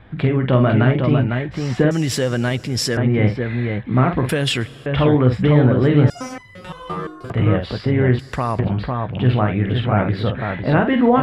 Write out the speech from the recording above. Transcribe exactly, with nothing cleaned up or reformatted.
Okay, we're talking about nineteen seventy-seven, nineteen seventy-eight. My professor told us then that Leland they have serious problems, just like you described. So, and I've been watching.